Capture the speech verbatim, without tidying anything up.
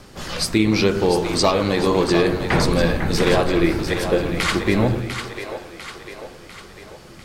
S tým, že po vzájomnej dohode sme zriadili expertnú skupinu,